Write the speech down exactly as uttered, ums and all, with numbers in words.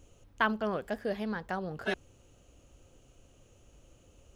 ตามกำหนดก็คือให้มาเก้าโมงครึ่ง